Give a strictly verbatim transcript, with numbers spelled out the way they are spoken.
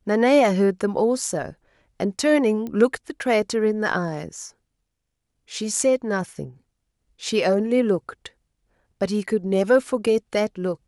Nanea heard them also, and turning, looked the traitor in the eyes. She said nothing. She only looked, but he could never forget that look.